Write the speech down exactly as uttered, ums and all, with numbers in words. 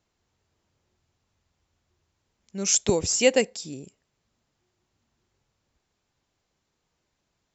ну что все такие